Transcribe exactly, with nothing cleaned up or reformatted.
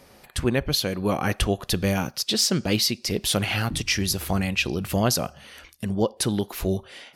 to an episode where I talked about just some basic tips on how to choose a financial advisor and what to look for